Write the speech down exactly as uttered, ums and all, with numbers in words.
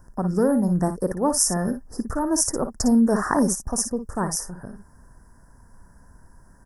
On learning that it was so, he promised to obtain the highest possible price for her.